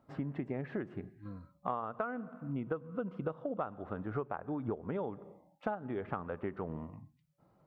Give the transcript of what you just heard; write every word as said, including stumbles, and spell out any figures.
心这件事情。嗯啊，当然你的问题的后半部分就是说百度有没有战略上的这种